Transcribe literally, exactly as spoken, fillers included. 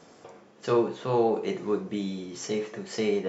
So so it would be safe to say that